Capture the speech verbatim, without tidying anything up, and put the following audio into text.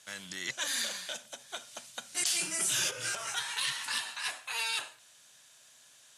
Andy.